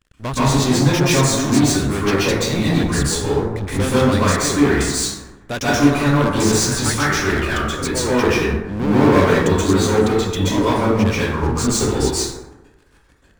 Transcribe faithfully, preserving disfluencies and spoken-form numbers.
But it is no just reason for rejecting any principle, confirmed by experience, that we cannot give a satisfactory account of its origin, nor are able to resolve it into other more general principles.